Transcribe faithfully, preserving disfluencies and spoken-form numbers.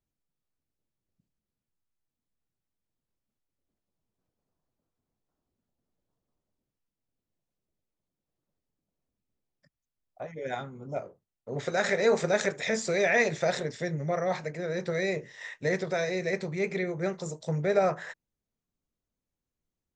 ايوه يا عم، لا. وفي الاخر ايه، وفي الاخر تحسه ايه، عاقل في اخر الفيلم مره واحده كده، لقيته ايه، لقيته بتاع ايه، لقيته بيجري وبينقذ القنبله.